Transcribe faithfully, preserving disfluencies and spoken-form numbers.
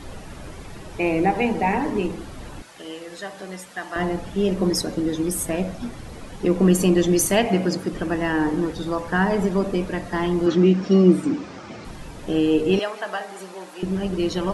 É, na verdade, é, eu já estou nesse trabalho aqui, ele começou aqui em dois mil e sete. Eu comecei em dois mil e sete, depois eu fui trabalhar em outros locais e voltei para cá em dois mil e quinze. É, ele é um trabalho desenvolvido na igreja local.